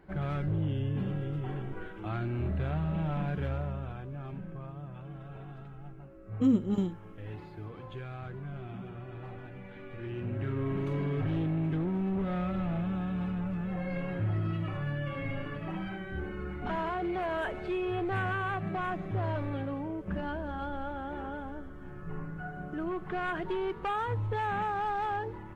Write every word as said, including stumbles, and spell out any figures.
Kami antara nampak, mm-mm. esok jangan rindu-rinduan. Anak Cina pasang luka, luka dipasang